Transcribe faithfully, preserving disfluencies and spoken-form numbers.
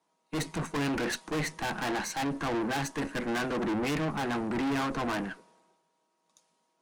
Esto fue en respuesta al asalto audaz de Fernando primero a la Hungría otomana.